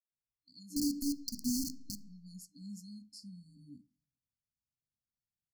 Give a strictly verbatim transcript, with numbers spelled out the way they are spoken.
easy to do. It is easy to